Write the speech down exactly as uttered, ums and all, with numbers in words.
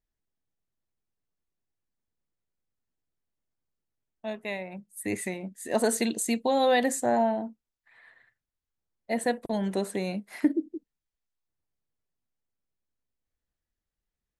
Okay, sí, sí. Sí, o sea, sí, sí puedo ver esa, ese punto, sí.